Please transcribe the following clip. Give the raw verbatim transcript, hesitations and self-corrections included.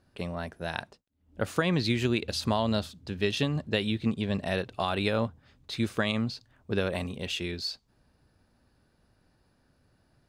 like that. A frame is usually a small enough division that you can even edit audio to frames without any issues.